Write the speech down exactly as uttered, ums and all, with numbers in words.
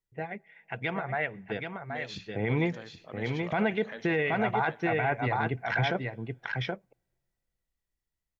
بتاعي هتجمع معايا قدام، هتجمع معايا ماشي، قدام، قول لي فاهمني؟ طيب، ماشي فاهمني؟ بقى، فانا حلو. جبت فانا جبت ابعاد ابعاد يعني ابعاد جبت ابعاد خشب. يعني جبت خشب